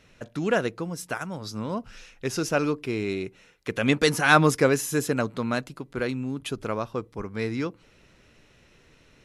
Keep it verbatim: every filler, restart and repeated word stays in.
de cómo estamos, ¿no? Eso es algo que, que también pensábamos que a veces es en automático, pero hay mucho trabajo de por medio.